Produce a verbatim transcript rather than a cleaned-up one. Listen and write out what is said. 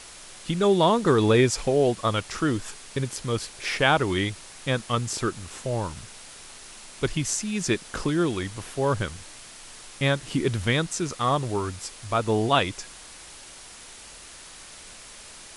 He no longer lays hold on a truth in its most shadowy and uncertain form, but he sees it clearly before him, and he advances onwards by the light